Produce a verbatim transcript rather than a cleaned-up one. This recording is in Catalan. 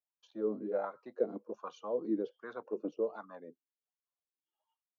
jeràrquica a professor i després a professor emèrit.